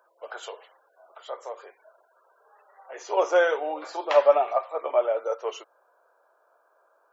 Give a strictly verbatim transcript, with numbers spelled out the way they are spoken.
בקשות, בקשת צרכים. האיסור הזה הוא איסור דרבנן, אף אחד לא מעלה על דעתו ש...